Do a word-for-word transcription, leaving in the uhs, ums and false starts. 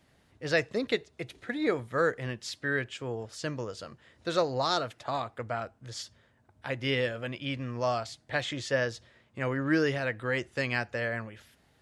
is I think it, it's pretty overt in its spiritual symbolism. There's a lot of talk about this idea of an Eden lost. Pesci says, you know, we really had a great thing out there and we